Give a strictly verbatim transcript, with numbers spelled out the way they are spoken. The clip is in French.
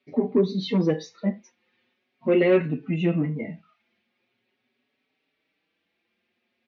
Les compositions abstraites relèvent de plusieurs manières.